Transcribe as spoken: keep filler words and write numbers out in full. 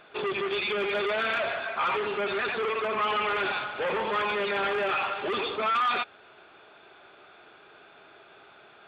അതിന്റെ നേതൃത്വമാണ് ബഹുമാന്യനായ ഉസ്താദ്